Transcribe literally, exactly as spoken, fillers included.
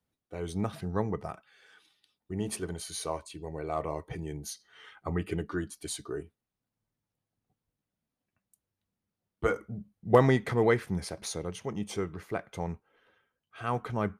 There is nothing wrong with that. We need to live in a society when we're allowed our opinions and we can agree to disagree. But when we come away from this episode, I just want you to reflect on, how can I